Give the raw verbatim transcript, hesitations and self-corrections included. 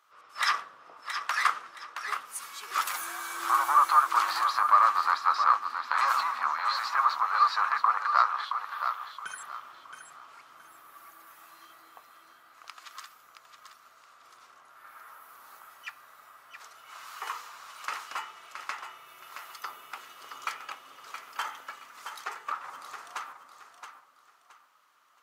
O laboratório pode ser separado da estação. Reatível e os sistemas poderão ser reconectados.